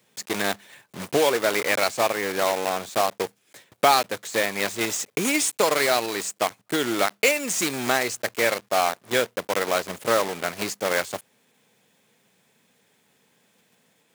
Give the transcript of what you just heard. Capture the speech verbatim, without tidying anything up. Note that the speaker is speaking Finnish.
puolivälieräsarjoja ollaan saatu päätökseen. Ja siis historiallista, kyllä, ensimmäistä kertaa göteborgilaisen Frölundan historiassa